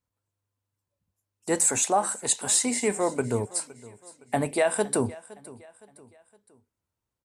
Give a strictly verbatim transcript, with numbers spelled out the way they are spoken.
Dit verslag is precies hiervoor bedoeld, en ik juich het toe.